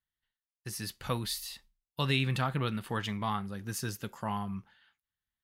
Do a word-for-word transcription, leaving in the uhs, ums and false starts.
This is post. Well, they even talk about it in the Forging Bonds. Like, this is the Crom